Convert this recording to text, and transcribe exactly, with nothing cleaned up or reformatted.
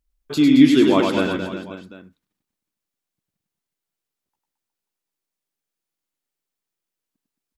do you usually watch then?